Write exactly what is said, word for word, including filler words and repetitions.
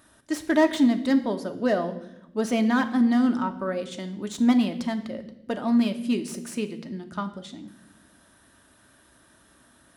This production of dimples at will was a not unknown operation which many attempted, but only a few succeeded in accomplishing.